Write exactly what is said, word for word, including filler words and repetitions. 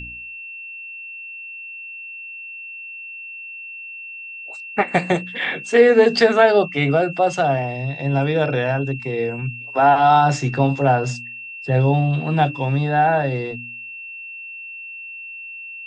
Sí, de hecho es algo que igual pasa en, en la vida real, de que vas y compras según una comida, eh,